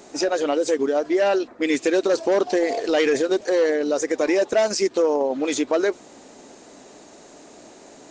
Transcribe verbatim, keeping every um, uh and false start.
Nacional de Seguridad Vial, Ministerio de Transporte, la Dirección de eh, la Secretaría de Tránsito Municipal de